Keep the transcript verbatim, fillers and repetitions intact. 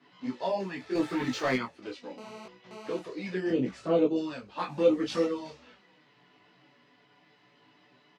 You only feel free to try out for this role. Go for either an excitable and hot blood Returnal,